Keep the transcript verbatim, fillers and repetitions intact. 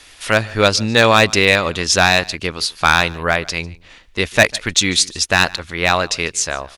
For who has no idea or desire to give us fine writing, the effect produced is that of reality itself.